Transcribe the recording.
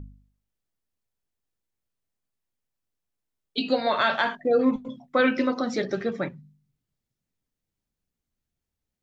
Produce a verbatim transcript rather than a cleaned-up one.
¿Y como a, a qué ul- fue el último concierto que fue?